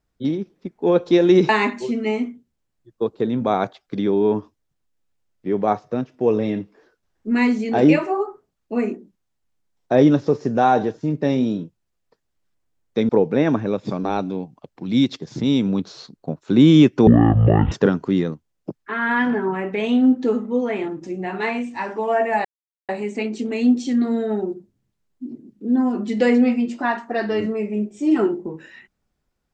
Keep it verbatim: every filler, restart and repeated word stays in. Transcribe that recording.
E ficou aquele, Bate, né? ficou aquele embate, criou, criou bastante polêmica. Imagino. Aí, Eu vou. Oi. aí na sua cidade, assim, tem, tem problema relacionado à política, assim, muitos conflitos, ou é mais tranquilo? Ah, não, é bem turbulento. Ainda mais agora, recentemente, no, no, de dois mil e vinte e quatro para dois mil e vinte e cinco.